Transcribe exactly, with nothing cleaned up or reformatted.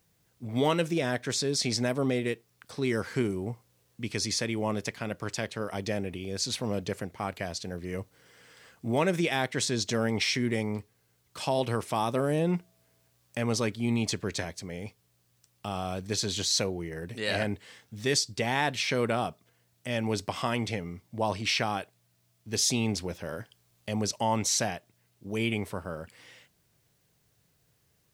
one of the actresses, he's never made it clear who, because he said he wanted to kind of protect her identity. This is from a different podcast interview. One of the actresses during shooting called her father in and was like, you need to protect me. Uh, this is just so weird. Yeah. And this dad showed up and was behind him while he shot the scenes with her and was on set waiting for her.